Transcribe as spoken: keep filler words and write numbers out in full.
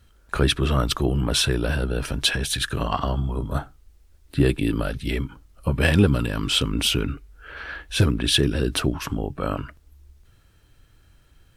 Crispus og hans kone Marcella havde været fantastiske og rare mod mig. De havde givet mig et hjem og behandlet mig nærmest som en søn, selvom de selv havde to små børn.